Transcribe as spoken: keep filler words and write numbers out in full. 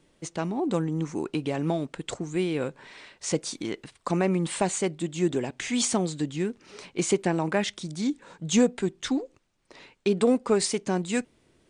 Testament, dans le Nouveau également, on peut trouver euh, cette, quand même une facette de Dieu, de la puissance de Dieu. Et c'est un langage qui dit « Dieu peut tout ». Et donc, euh, c'est un Dieu